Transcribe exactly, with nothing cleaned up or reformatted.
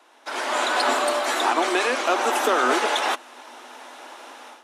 Final minute of the third.